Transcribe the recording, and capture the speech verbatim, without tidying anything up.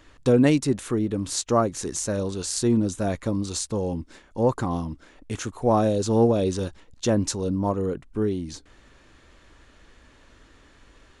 Donated freedom strikes its sails as soon as there comes a storm or calm. It requires always a gentle and moderate breeze.